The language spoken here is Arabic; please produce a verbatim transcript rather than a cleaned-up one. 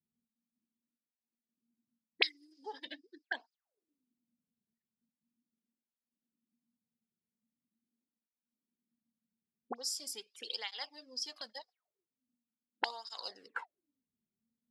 بُصّي يا ستي، العلاج بالموسيقى ده آه هاقول لِك.